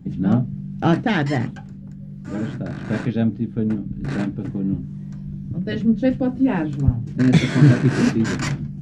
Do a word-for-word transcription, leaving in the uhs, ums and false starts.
Não? Ah, tá, dá. Agora está. Espero que eu já meti foi no... Já empacou no... Não tens muito jeito para o tirar, João. Tem essa conta aqui contigo.